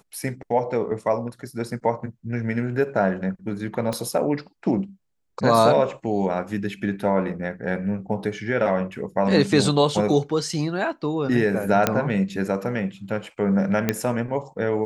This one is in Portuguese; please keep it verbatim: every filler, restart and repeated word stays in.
se importa, eu, eu falo muito que esse Deus se importa nos mínimos detalhes, né? Inclusive com a nossa saúde, com tudo. Não é Claro. só, tipo, a vida espiritual ali, né? É no contexto geral. A gente, eu falo Ele muito fez o no, nosso quando corpo assim, não é à toa, né, cara? Então, exatamente, exatamente. Então, tipo, na, na missão mesmo, eu,